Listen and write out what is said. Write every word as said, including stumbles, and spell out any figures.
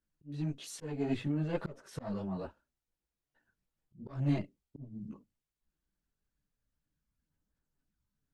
bizim kişisel gelişimimize katkı sağlamalı. Hani